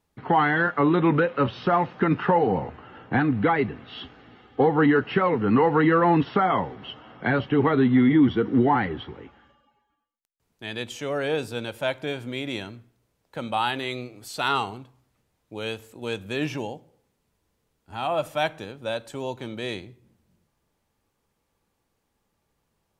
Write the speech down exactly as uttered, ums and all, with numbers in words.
Require a little bit of self-control and guidance over your children, over your own selves, as to whether you use it wisely. And it sure is an effective medium, combining sound with, with visual. How effective that tool can be.